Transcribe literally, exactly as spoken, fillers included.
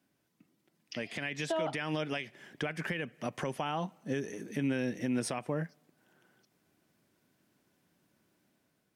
Like, can I just so, go download? Like, do I have to create a, a profile in the in the software?